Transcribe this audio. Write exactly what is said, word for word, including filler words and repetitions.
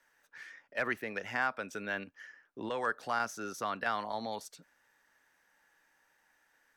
everything that happens, and then lower classes on down almost